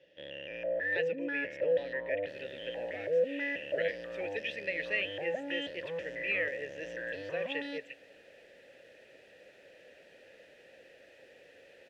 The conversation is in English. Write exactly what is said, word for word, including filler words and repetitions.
As a movie, it's no longer good because it doesn't fit that box. Right. So it's interesting that you're saying, is this its premiere? Is this its inception? It's